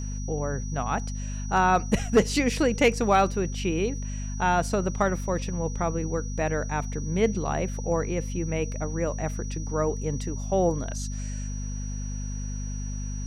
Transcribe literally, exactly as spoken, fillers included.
or not. Um, this usually takes a while to achieve. Uh, so the part of fortune will probably work better after midlife, or if you make a real effort to grow into wholeness.